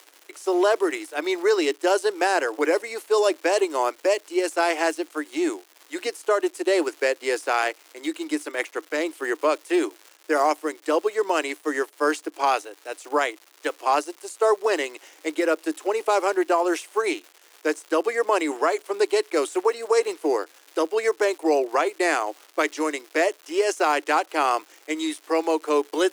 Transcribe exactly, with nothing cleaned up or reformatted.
Celebrities. I mean, really, it doesn't matter. Whatever you feel like betting on, BetDSI has it for you. You get started today with BetDSI, and you can get some extra bang for your buck, too. They're offering double your money for your first deposit. That's right. Deposit to start winning and get up to twenty-five hundred dollars free. That's double your money right from the get-go. So what are you waiting for? Double your bankroll right now by joining Bet D S I dot com and use promo code Blitz